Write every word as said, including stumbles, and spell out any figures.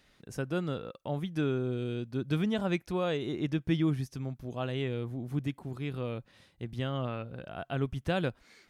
Ça donne envie de, de, de venir avec toi et, et de Peyo justement pour aller euh, vous, vous découvrir euh, eh bien, euh, à, à l'hôpital.